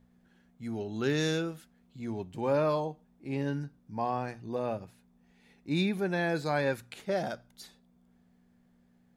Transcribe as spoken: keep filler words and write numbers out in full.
You will live, you will dwell in my love, even as I have kept